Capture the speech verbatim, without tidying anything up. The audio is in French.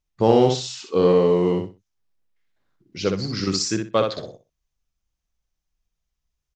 pense, euh, j'avoue que je sais pas trop.